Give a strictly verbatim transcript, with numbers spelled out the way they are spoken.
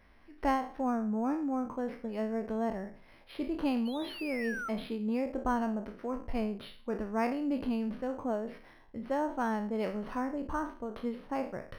Pat formed more and more closely over the letter. She became more serious as she neared the bottom of the fourth page, where the writing became so close and so fine that it was hardly possible to decipher it.